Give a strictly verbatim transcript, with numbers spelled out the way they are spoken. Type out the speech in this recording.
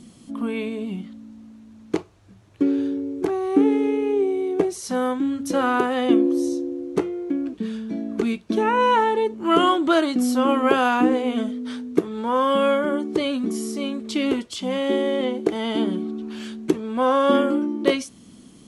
agree. Maybe sometimes we get it wrong, but it's alright. The more things seem to change, the more they